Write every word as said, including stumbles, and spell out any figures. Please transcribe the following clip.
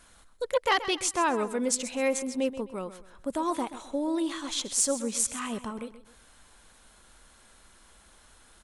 Look at that big star over Mister Harrison's maple grove, with all that holy hush of silvery sky about it.